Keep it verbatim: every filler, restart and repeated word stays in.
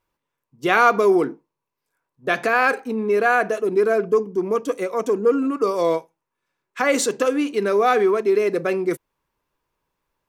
jaabawol Dakar innira daɗodiral dogdu moto e oto lolluɗo o hayso tawi ina wawi waɗi reede bange